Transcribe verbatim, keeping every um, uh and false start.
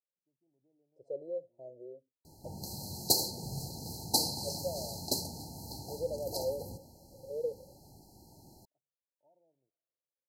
तो चलिए हाँ जी अच्छा मुझे लगा था और और और नहीं